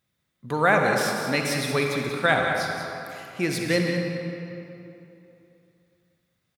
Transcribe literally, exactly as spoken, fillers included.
Barabbas makes his way through the crowds. He has been